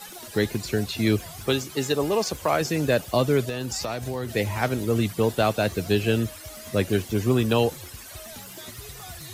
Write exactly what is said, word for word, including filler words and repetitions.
great concern to you. But is, is it a little surprising that other than Cyborg, they haven't really built out that division? Like there's there's really no